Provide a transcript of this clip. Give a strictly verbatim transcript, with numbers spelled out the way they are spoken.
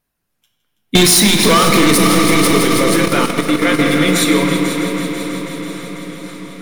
Il sito ha anche gli disco per base dati di grandi dimensioni